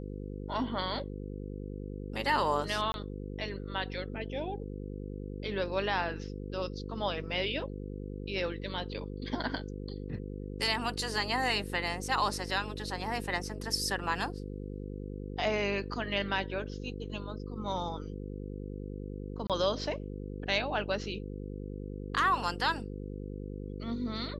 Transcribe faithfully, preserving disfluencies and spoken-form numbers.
Ajá. Mira vos. Uno, el mayor mayor, y luego las dos como de medio, y de últimas yo. ¿Tenés muchos años de diferencia? ¿O se llevan muchos años de diferencia entre sus hermanos? Eh, con el mayor sí tenemos como, como doce, creo, algo así. Ah, un montón. Ujú.